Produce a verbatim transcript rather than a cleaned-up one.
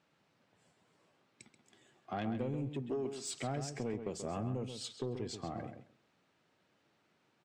I'm going to build skyscrapers a hundred stories high.